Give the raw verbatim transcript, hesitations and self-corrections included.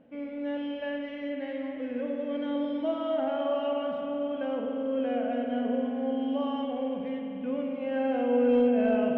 إن الذين يؤذون الله ورسوله لعنهم الله في الدنيا والآخرة